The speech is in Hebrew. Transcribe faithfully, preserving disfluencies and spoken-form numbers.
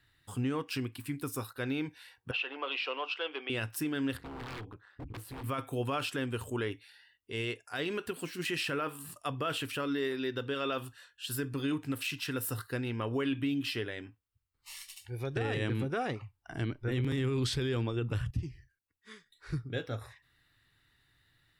תוכניות שמקיפים את השחקנים בשנים הראשונות שלהם ומייעצים הם לחלוג בסביבה הקרובה שלהם וכולי. האם אתם חושבים שיש שלב הבא שאפשר לדבר עליו שזה בריאות נפשית של השחקנים, ה-well-being שלהם? בוודאי, בוודאי. אם יורשה לי אומר את דעתי. בטח.